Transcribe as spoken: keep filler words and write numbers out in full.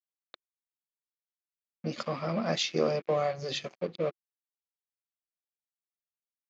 می‌خواهم اشیاء با ارزش خود را